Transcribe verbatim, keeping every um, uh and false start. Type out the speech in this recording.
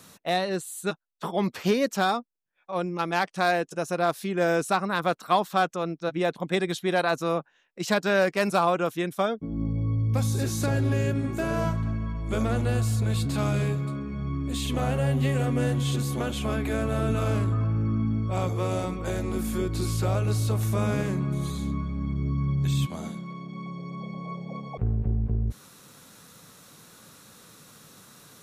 Er ist Trompeter und man merkt halt, dass er da viele Sachen einfach drauf hat und wie er Trompete gespielt hat. Also ich hatte Gänsehaut auf jeden Fall. Was ist ein Leben wert, wenn man es nicht teilt? Ich meine, ein jeder Mensch ist manchmal gern allein, aber am Ende führt es alles auf eins. Ich meine.